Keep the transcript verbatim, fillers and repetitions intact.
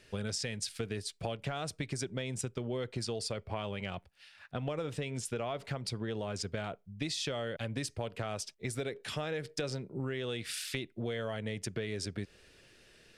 in a sense for this podcast, because it means that the work is also piling up. And one of the things that I've come to realize about this show and this podcast is that it kind of doesn't really fit where I need to be as a business.